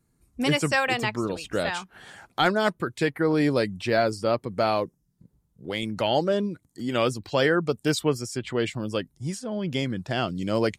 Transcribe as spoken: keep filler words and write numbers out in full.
Minnesota it's a, it's next a brutal week. Stretch. So. I'm not particularly like jazzed up about Wayne Gallman, you know, as a player, but this was a situation where it's like, he's the only game in town, you know, like